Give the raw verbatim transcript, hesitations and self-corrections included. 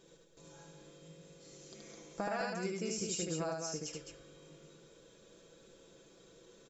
парад две тысячи двадцать